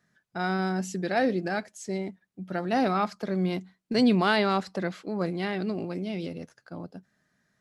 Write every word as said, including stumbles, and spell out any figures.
а, собираю редакции, управляю авторами, нанимаю авторов, увольняю. Ну, увольняю я редко кого-то.